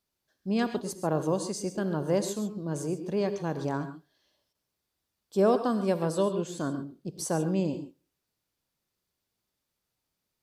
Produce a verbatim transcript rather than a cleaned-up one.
Μία από τις παραδόσεις ήταν να δέσουν μαζί τρία κλαριά και όταν διαβαζόντουσαν οι ψαλμοί